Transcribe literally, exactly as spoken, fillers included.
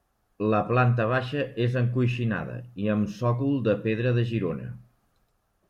La planta baixa és encoixinada i amb sòcol de pedra de Girona.